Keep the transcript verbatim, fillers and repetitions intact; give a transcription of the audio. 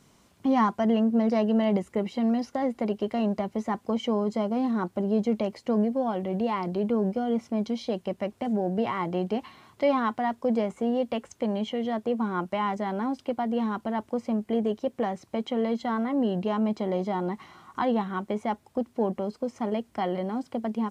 यहाँ पर लिंक मिल जाएगी मेरे डिस्क्रिप्शन में उसका। इस तरीके का इंटरफेस आपको शो हो जाएगा। यहाँ पर ये जो टेक्स्ट होगी वो ऑलरेडी एडिड होगी और इसमें जो शेक इफेक्ट है वो भी एडिड है। तो यहाँ पर आपको जैसे ये टेक्स्ट फिनिश हो जाती है वहाँ पे आ जाना। उसके बाद यहाँ पर आपको सिंपली देखिए प्लस पे चले जाना है, मीडिया में चले जाना है और यहाँ पे से आपको कुछ फ़ोटोज़ को सेलेक्ट कर लेना। उसके बाद यहाँ